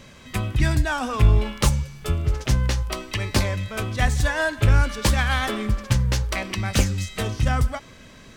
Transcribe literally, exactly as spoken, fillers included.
You know, whenever Jackson comes a shining, and my sister Shara.